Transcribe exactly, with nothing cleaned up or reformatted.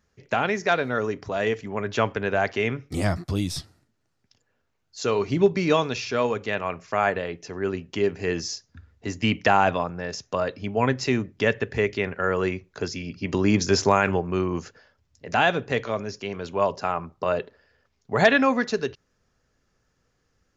Donnie's got an early play if you want to jump into that game. Yeah, please. So he will be on the show again on Friday to really give his his deep dive on this, but he wanted to get the pick in early because he, he believes this line will move. And I have a pick on this game as well, Tom, but we're heading over to the